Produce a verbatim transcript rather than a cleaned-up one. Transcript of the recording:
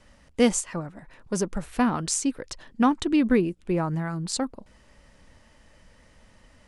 This, however, was a profound secret, not to be breathed beyond their own circle.